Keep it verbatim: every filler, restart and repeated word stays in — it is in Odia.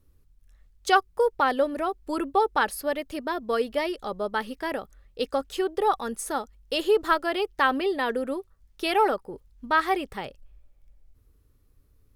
ଚକ୍କୁପାଲୋମ୍‌ର ପୂର୍ବ ପାର୍ଶ୍ୱରେ ଥିବା ବୈଗାଇ ଅବବାହିକାର ଏକ କ୍ଷୁଦ୍ର ଅଂଶ ଏହି ଭାଗରେ ତାମିଲନାଡୁରୁ କେରଳକୁ ବାହାରିଥାଏ ।